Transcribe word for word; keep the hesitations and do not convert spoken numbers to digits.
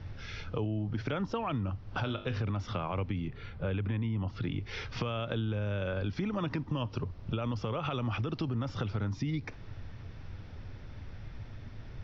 وبفرنسا وعنا هلا اخر نسخه عربيه لبنانيه مصريه. فالفيلم انا كنت ناطره لانه صراحه لما حضرته بالنسخه الفرنسيه